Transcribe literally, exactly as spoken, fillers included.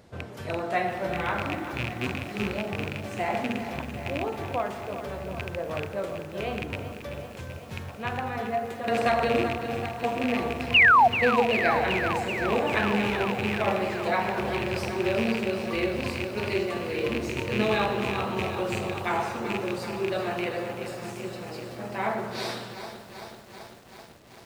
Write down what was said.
Ela está informada, certo? O outro corte que eu vou fazer agora, que é o dinheiro, nada mais é do que transtar pelo comprimento. Eu vou pegar a minha cebola, a minha mão em forma de garra, porque eu segurando os meus dedos, protegendo eles. Não é uma, uma posição fácil, mas eu seguro da maneira que você se sentir confortável.